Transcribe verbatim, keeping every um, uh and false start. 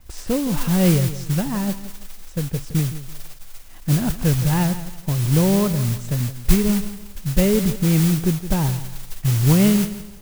"So high as that," said the smith. And after that our Lord and Saint Peter bade him goodbye and went